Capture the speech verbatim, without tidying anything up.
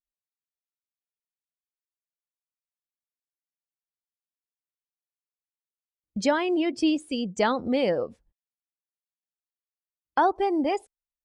Join U G C Don't Move. Open this